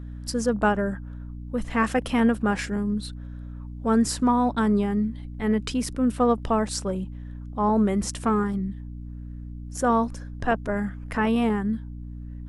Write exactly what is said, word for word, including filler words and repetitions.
ounces of butter with half a can of mushrooms, one small onion, and a teaspoonful of parsley, all minced fine. Salt, pepper, cayenne.